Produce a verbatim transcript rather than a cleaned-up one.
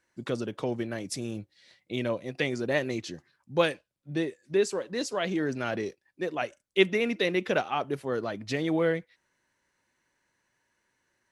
because of the COVID nineteen, you know, and things of that nature. But the, this right, this right here is not it. That, like, if anything, they could have opted for like January.